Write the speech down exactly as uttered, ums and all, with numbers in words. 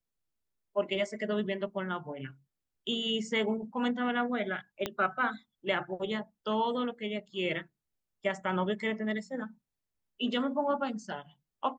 porque ella se quedó viviendo con la abuela. Y según comentaba la abuela, el papá le apoya todo lo que ella quiera, que hasta novio quiere tener esa edad. Y yo me pongo a pensar, ok,